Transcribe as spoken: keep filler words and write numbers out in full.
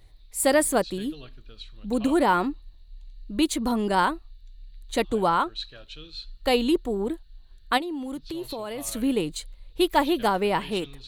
सरस्वती, बुधुराम, बिचभंगा, चटुआ, कैलीपूर आणि मूर्ती forest village ही काही गावे आहेत.